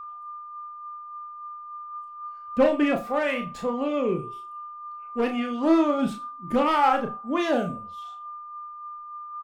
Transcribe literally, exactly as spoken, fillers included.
Don't be afraid to lose. When you lose, God wins.